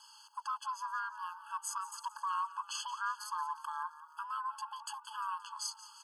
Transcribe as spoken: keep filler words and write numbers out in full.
The Duchess of Airborne had sensed the plan that she also would go, and there were to be two carriages.